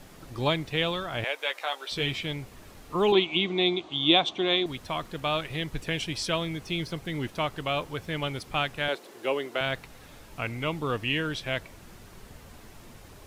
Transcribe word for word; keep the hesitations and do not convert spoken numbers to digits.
Glenn Taylor, I had that conversation early evening yesterday. We talked about him potentially selling the team, something we've talked about with him on this podcast going back a number of years. Heck,